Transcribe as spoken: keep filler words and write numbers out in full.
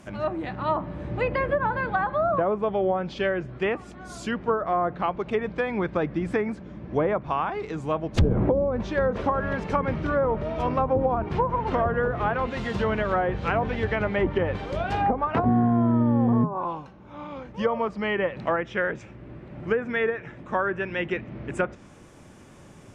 Oh yeah, oh, wait, there's another level? That was level one. Shares this super uh, complicated thing with like these things way up high is level two. Oh, and Shares, Carter is coming through on level one. Carter, I don't think you're doing it right. I don't think you're gonna make it. Come on, oh! You almost made it. All right, Shares, Liz made it, Carter didn't make it. It's up to